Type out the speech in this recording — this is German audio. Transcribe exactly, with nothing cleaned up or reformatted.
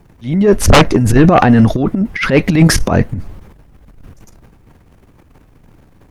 Die Linie zeigt in Silber einen roten Schräglinksbalken.